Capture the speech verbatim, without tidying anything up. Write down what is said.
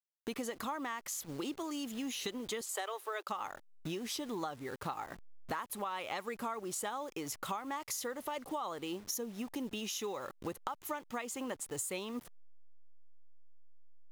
Because at CarMax, we believe you shouldn't just settle for a car. You should love your car. That's why every car we sell is CarMax certified quality, so you can be sure with upfront pricing that's the same